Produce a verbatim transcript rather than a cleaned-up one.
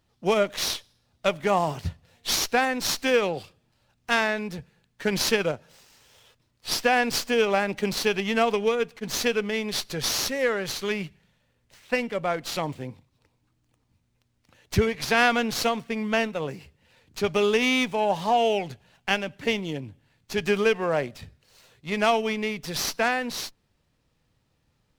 works of God. Stand still and consider. Stand still and consider. You know, the word consider means to seriously think about something, to examine something mentally, to believe or hold an opinion, to deliberate. You know, we need to stand